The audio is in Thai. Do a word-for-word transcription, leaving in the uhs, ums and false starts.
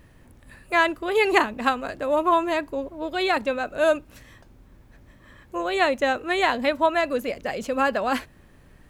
งานกูยังอยากทำอะแต่ว่าพ่อแม่กูกูก็อยากจะแบบเออกูก็อยากจะไม่อยากให้พ่อแม่กูเสียใจใช่ป่ะแต่ว่า